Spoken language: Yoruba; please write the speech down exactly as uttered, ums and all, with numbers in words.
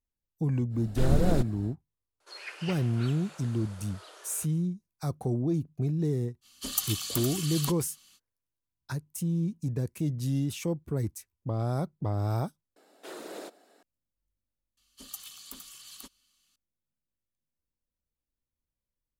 olùgbèjà aráàlú wà ní ìlòdì sí akọ̀wé ìpínlẹ̀ Èkó Lagos àti ìdàkejì Shoprite pàápàá.